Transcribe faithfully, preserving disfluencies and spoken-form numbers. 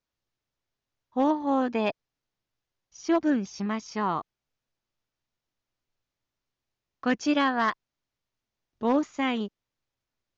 方法で処分しましょう。こちらは防災